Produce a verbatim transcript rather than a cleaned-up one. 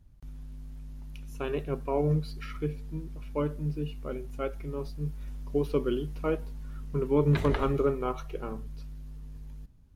Seine Erbauungsschriften erfreuten sich bei den Zeitgenossen großer Beliebtheit und wurden von anderen nachgeahmt.